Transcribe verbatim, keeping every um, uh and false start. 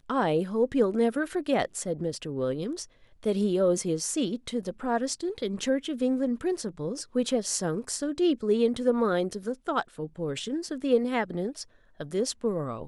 "I hope he'll never forget," said Mister Williams, "that he owes his seat to the Protestant and Church of England principles which have sunk so deeply into the minds of the thoughtful portions of the inhabitants of this borough."